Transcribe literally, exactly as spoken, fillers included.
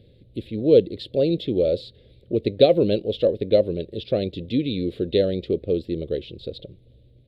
if you would, explain to us what the government, we'll start with the government, is trying to do to you for daring to oppose the immigration system.